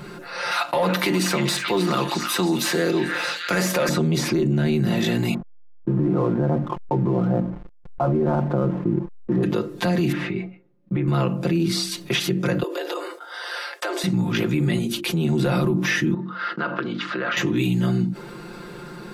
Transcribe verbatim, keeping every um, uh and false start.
A odkedy som spoznal kupcovú dcéru, prestal som myslieť na iné ženy. Zdvihol zrak k oblohe a vyrátal si, že do Tarify by mal prísť ešte pred obedom. Tam si môže vymeniť knihu za hrubšiu, naplniť fľašu vínom